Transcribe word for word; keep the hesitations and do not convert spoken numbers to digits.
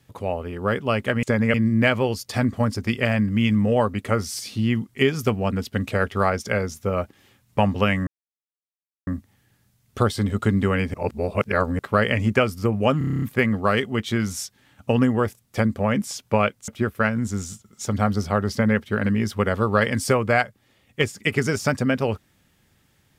quality, right? Like, I mean, standing up Neville's ten points at the end mean more because he is the one that's been characterized as the bumbling person who couldn't do anything, right? And he does the one thing right, which is only worth ten points, but your friends is sometimes as hard as standing up to your enemies, whatever, right? And so that it's because it, it's sentimental